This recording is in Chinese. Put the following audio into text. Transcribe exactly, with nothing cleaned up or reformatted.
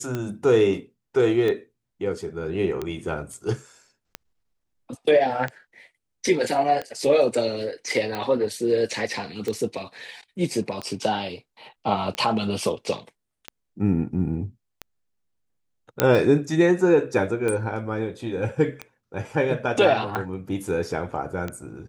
是对对越有钱的人越有利这样子。对啊，基本上呢，所有的钱啊，或者是财产啊，都是保一直保持在啊、呃他们的手中。嗯嗯，呃，今天这个讲这个还蛮有趣的，来看看大家我对啊，们彼此的想法这样子。